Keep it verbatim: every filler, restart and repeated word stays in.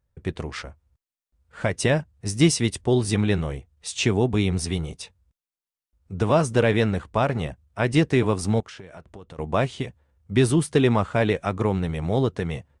Петруша. Хотя, здесь ведь пол земляной, с чего бы им звенеть? Два здоровенных парня, одетые во взмокшие от пота рубахи, без устали махали огромными молотами,